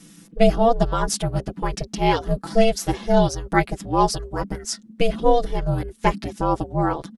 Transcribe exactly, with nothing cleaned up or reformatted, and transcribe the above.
Behold the monster with the pointed tail, who cleaves the hills and breaketh walls and weapons. Behold him who infecteth all the world.